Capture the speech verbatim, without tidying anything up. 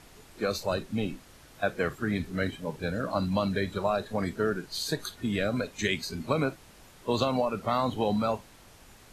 just like me, at their free informational dinner on Monday, July twenty-third at six p m at Jake's in Plymouth. Those unwanted pounds will melt